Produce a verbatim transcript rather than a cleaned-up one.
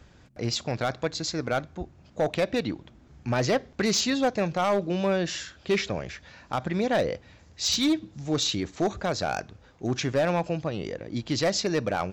Esse contrato pode ser celebrado por qualquer período, mas é preciso atentar a algumas questões. A primeira é, se você for casado ou tiver uma companheira e quiser celebrar um